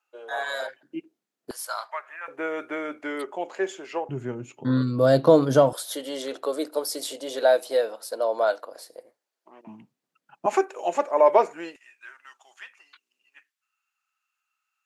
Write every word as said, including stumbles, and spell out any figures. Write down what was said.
Euh, c'est ça. On va dire de, de, de contrer ce genre de virus, quoi. Mm, ouais, comme, genre, si tu dis j'ai le Covid, comme si tu dis j'ai la fièvre, c'est normal, quoi. C'est... En fait, en fait, à la base, lui,